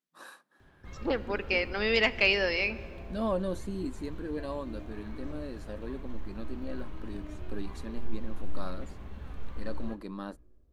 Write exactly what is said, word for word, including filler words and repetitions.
Porque no me hubieras caído bien. No, no, sí, siempre buena onda, pero el tema de desarrollo como que no tenía las proyec- proyecciones bien enfocadas. Era como que más